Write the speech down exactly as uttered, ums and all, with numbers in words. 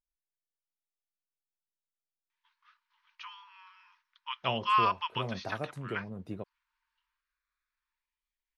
좀 어 어, 너가 어, 좋아. 한번 먼저 그러면 나 시작해 같은 볼래? 경우는 네가